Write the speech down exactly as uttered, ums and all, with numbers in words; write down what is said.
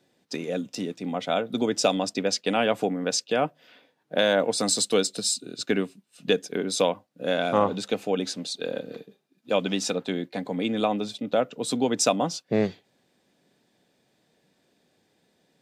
det är tio timmar så här. Då går vi tillsammans till väskorna. Jag får min väska. Eh, och sen så står det, ska du, det du sa, eh, ja. du ska få liksom, eh, ja det visar att du kan komma in i landet och sånt där. Och så går vi tillsammans. Mm.